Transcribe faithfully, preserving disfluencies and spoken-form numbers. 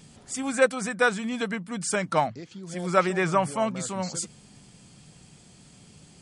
Si vous êtes aux États-Unis depuis plus de cinq ans, si vous avez des enfants qui sont...